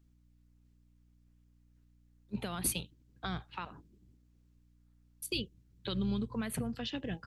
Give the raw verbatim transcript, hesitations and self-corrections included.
Então, assim, ah, fala. Sim, todo mundo começa como faixa branca.